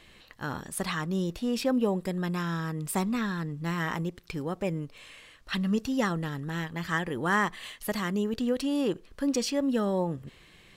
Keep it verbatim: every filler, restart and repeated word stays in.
สถานีที่เชื่อมโยงกันมานานแสนนานนะคะอันนี้ถือว่าเป็นพันธมิตรที่ยาวนานมากนะคะหรือว่าสถานีวิทยุที่เพิ่งจะเชื่อมโยง